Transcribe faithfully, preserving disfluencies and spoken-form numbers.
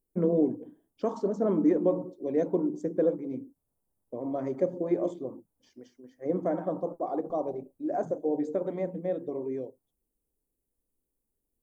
نقول شخص مثلا بيقبض وليكن ستة آلاف جنيه، فهم هيكفوا ايه اصلا؟ مش مش مش هينفع ان احنا نطبق عليه القاعده دي. للاسف هو بيستخدم مية في المية للضروريات.